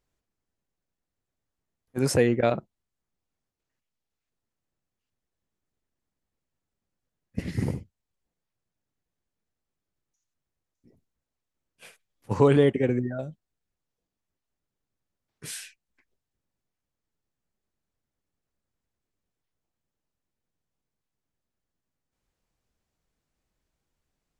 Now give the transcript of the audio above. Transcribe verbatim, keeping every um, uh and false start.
ये तो सही कहा। वो लेट कर दिया।